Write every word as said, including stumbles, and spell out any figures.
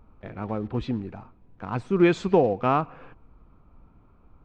라고 하는 도시입니다. 그러니까 아수르의 수도가